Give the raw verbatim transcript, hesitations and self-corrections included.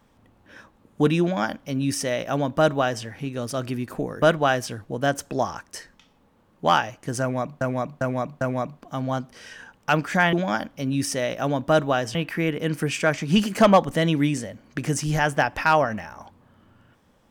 What do you want? And you say, I want Budweiser. He goes, I'll give you Coors. Budweiser. Well, that's blocked. Why? Because I want, I want, I want, I want, I want, I'm trying to want, and you say, I want Budweiser. He created infrastructure. He can come up with any reason because he has that power now.